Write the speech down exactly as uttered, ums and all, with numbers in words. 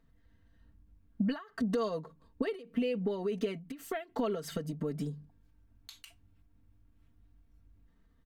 Black dog wey dey play ball wey get different colours for di body.